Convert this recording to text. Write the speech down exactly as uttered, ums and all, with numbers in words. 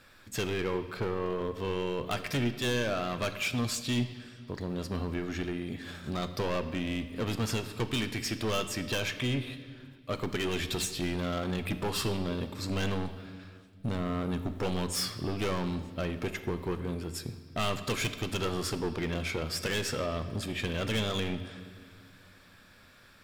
celý rok v aktivite a v akčnosti. Podľa mňa sme ho využili na to, aby, aby sme sa vkopili tých situácií ťažkých ako príležitosti na nejaký posun, na nejakú zmenu, na nejakú pomoc ľuďom a IPčku ako organizáciu. A to všetko teda za sebou prináša stres a zvýšený adrenalín.